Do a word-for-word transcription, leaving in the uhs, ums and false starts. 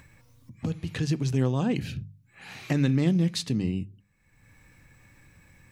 but because it was their life. And the man next to me